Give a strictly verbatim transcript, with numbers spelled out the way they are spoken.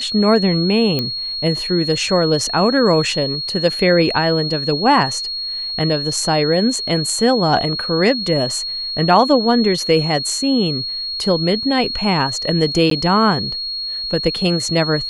northern Maine and through the shoreless outer ocean to the fairy island of the west, and of the Sirens and Scylla and Charybdis, and all the wonders they had seen, till midnight passed and the day dawned. But the kings never